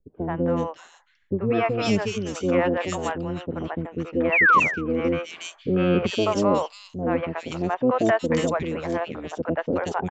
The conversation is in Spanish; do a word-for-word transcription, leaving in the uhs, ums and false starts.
Empezando tu viaje, no sé si me quieras dar como alguna información que quieras que considere. Eh, supongo no viajar con mascotas, pero igual si viajas con mascotas, porfa,